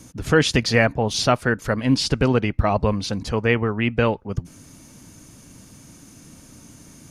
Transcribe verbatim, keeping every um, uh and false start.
The first examples suffered from instability problems until they were rebuilt with